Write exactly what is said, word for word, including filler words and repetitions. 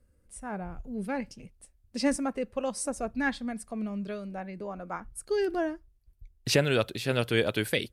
så här overkligt. Det känns som att det är på låtsas så att när som helst kommer någon dra undan ridån och bara, skojar bara. Känner du att, känner du att, du, att du är fake?